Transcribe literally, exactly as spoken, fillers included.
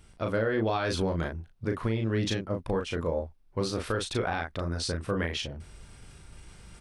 A very wise woman, the Queen Regent of Portugal, was the first to act on this information.